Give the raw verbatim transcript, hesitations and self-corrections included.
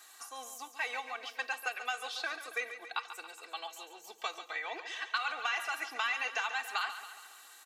so super jung und ich finde das dann immer so schön zu sehen. Gut, achtzehn ist immer noch so super, super jung. Aber du weißt, was ich meine. Damals war es